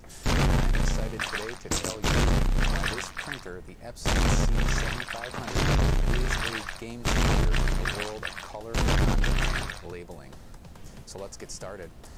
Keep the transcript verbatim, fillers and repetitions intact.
I'm excited today to tell you that this printer, the Epson C seventy-five hundred, is a game changer in the world of color and on-demand labeling. So let's get started.